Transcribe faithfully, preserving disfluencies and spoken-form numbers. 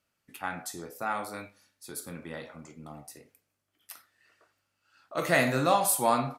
can to one thousand, so it's going to be eight hundred ninety. Okay, and the last one